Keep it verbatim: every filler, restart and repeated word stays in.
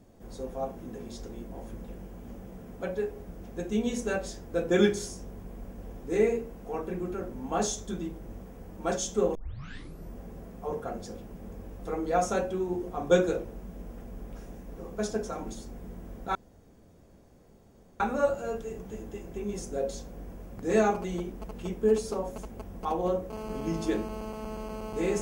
so far in the history of India. But uh, the thing is that the Dalits, they contributed much to the much to our, our culture. From Vyasa to Ambedkar, best examples. Now, another uh, the, the, the thing is that they are the keepers of our religion. They